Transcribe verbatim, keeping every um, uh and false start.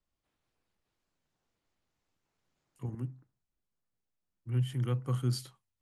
Oh, Mün- Mönchengladbach ist.